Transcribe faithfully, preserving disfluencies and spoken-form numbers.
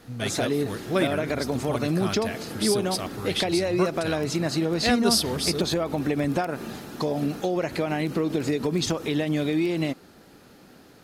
salir, la verdad que reconforta mucho. Y bueno, es calidad de vida para las vecinas y los vecinos. Esto se va a complementar con obras que van a ir producto del fideicomiso el año que viene.